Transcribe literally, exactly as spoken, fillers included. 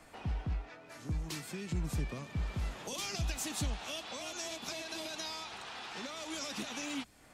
Je vous le fais, je ne le fais pas. Oh, l'interception. Oh, oh,